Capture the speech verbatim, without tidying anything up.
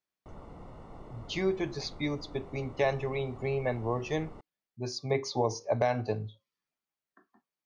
Due to disputes between Tangerine Dream and Virgin, this mix was abandoned.